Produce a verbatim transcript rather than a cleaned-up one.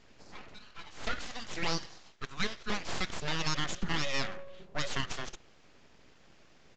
Six-inch float with one point six millimeters per year, researchers